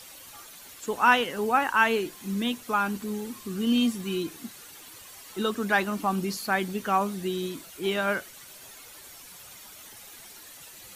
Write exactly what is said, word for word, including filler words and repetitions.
So I why I make plan to release the electrodiagram from this side, because the air